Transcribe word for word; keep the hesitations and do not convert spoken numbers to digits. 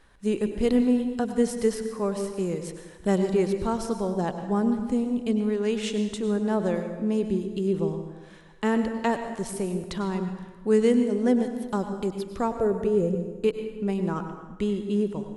The epitome of this discourse is that it is possible that one thing in relation to another may be evil, and at the same time, within the limits of its proper being, it may not be evil.